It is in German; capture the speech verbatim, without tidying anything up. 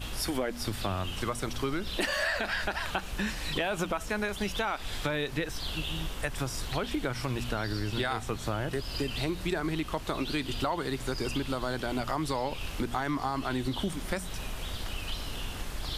zu weit zu fahren. Sebastian Ströbel? Ja, Sebastian, der ist nicht da, weil der ist etwas häufiger schon nicht da gewesen ja, in letzter Zeit. Der, der hängt wieder am Helikopter und dreht. Ich glaube ehrlich gesagt, der ist mittlerweile da in der Ramsau mit einem Arm an diesen Kufen fest.